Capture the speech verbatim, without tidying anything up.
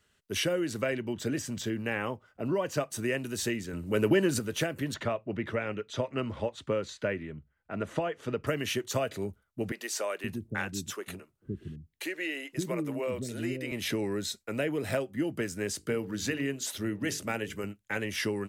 The show is available to listen to now and right up to the end of the season, when the winners of the Champions Cup will be crowned at Tottenham Hotspur Stadium, and the fight for the Premiership title will be decided at Twickenham. Q B E is one of the world's leading insurers, and they will help your business build resilience through risk management and insurance